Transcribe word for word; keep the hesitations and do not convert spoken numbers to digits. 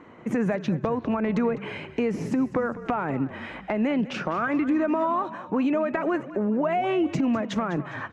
is that you both want to do it is super fun. And then trying to do them all, well, you know what? That was way too much fun.